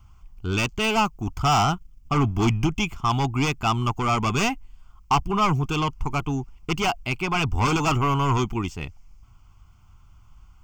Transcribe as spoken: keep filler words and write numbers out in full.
লেতেৰা কোঠা আৰু বৈদ্যুতিক সামগ্ৰীয়ে কাম নকৰাৰ বাবে আপোনাৰ হোটেলত থকাটো এতিয়া একেবাৰে ভয় লগা ধৰণৰ হৈ পৰিছে।